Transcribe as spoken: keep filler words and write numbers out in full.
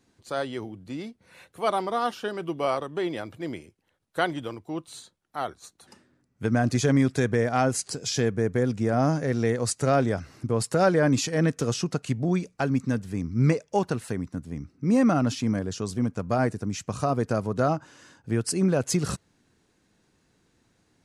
מוצא יהודי, כבר אמרה שמדובר בעניין פנימי. כאן גדעון קוץ, אלסט. ומאנטישמיות באלסט שבבלגיה אל אוסטרליה. באוסטרליה נשענת רשות הכיבוי על מתנדבים, מאות אלפי מתנדבים. מי הם האנשים האלה שעוזבים את הבית, את המשפחה ואת העבודה, ויוצאים להציל